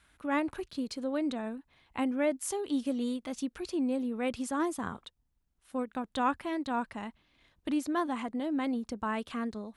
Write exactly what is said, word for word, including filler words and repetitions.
ran quickly to the window and read so eagerly that he pretty nearly read his eyes out, for it got darker and darker, but his mother had no money to buy a candle